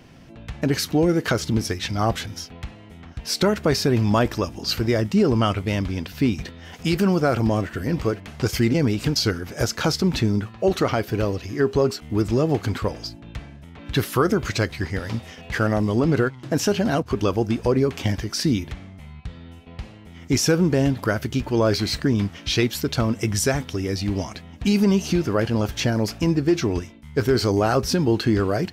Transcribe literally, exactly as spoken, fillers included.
and explore the customization options. Start by setting mic levels for the ideal amount of ambient feed. Even without a monitor input, the three D M E can serve as custom-tuned, ultra-high fidelity earplugs with level controls. To further protect your hearing, turn on the limiter and set an output level the audio can't exceed. A seven band graphic equalizer screen shapes the tone exactly as you want. Even E Q the right and left channels individually. If there's a loud cymbal to your right,